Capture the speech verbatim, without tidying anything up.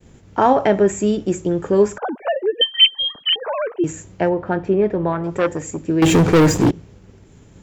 Our embassy is in close contact and will continue to monitor the situation closely.